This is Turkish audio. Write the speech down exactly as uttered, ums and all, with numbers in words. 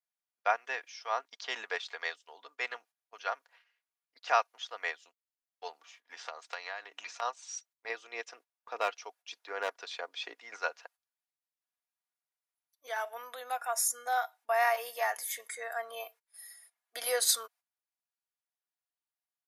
Ben de şu an iki elli beş ile mezun oldum. Benim hocam iki altmış ile mezun olmuş lisanstan. Yani lisans mezuniyetin bu kadar çok ciddi önem taşıyan bir şey değil zaten. Ya bunu duymak aslında bayağı iyi geldi. Çünkü hani biliyorsun